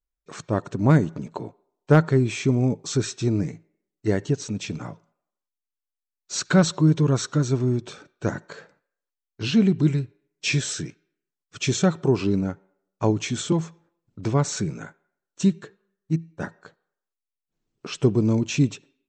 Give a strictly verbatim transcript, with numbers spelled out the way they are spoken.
в такт маятнику, такающему со стены, и отец начинал. Сказку эту рассказывают так. Жили-были часы. В часах пружина, а у часов два сына – тик и так. Чтобы научить